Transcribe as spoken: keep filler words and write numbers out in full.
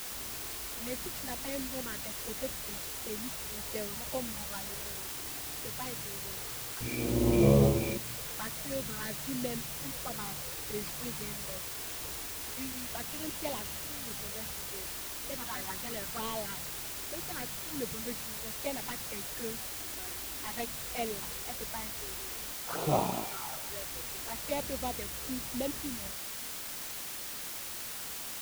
Mais si tu n'as pas un homme à tes côtés, c'est lui qui est vraiment comme moral. C'est pas étonnant. Parce que dans la vie même, une femme a joué bien. Parce que même si elle a tout le bonheur sur elle, elle va la regarder, elle va là. Même si elle a tout le bonheur sur elle, si elle n'a pas quelqu'un avec elle, elle ne peut pas être heureuse. Parce qu'elle peut voir des coups, même si non.